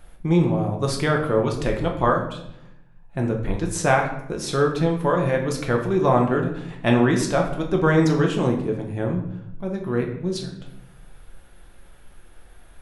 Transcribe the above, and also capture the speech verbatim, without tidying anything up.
Meanwhile, the Scarecrow was taken apart, and the painted sack that served him for a head was carefully laundered and restuffed with the brains originally given him by the Great Wizard.